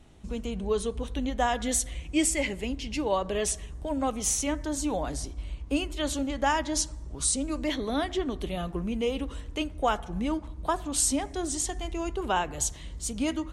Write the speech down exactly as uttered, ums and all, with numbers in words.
cinquenta e duas oportunidades e servente de obras, com novecentas e onze. Entre as unidades, o Cine Uberlândia, no Triângulo Mineiro, tem quatro mil quatrocentas e setenta e oito vagas, seguido